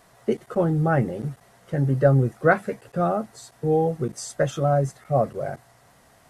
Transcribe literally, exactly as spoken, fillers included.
Bitcoin mining can be done with graphic cards or with specialized hardware.